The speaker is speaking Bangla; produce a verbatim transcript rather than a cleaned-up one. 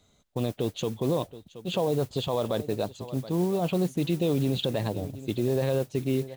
কোন একটা উৎসব হলো, তো সবাই যাচ্ছে, সবার বাড়িতে যাচ্ছে, কিন্তু আসলে সিটিতে ওই জিনিসটা দেখা যায় না। সিটিতে দেখা যাচ্ছে কি